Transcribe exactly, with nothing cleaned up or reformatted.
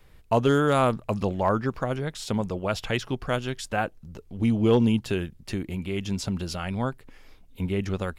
Other uh, of the larger projects, some of the West High School projects, that th- we will need to to engage in some design work, engage with our